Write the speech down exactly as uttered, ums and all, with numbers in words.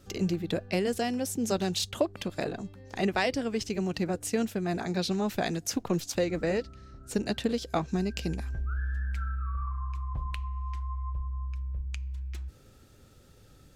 individuelle sein müssen, sondern strukturelle. Eine weitere wichtige Motivation für mein Engagement für eine zukunftsfähige Welt sind natürlich auch meine Kinder.